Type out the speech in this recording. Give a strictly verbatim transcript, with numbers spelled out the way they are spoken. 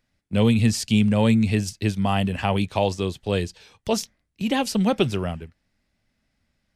knowing his scheme, knowing his his mind and how he calls those plays. Plus, he'd have some weapons around him.